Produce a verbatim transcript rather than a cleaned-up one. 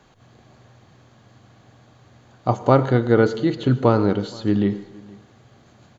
а в парках городских тюльпаны расцвели